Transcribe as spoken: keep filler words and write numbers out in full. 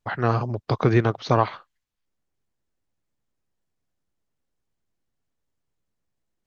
واحنا مفتقدينك بصراحة.